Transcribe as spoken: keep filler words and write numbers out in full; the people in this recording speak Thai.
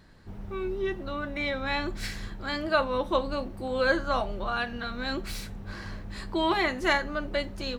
คิดดูดิแม่งแม่งกลับมาคบกับกูแค่สองวันนะแม่งกูเห็นแชทมันไปจีบ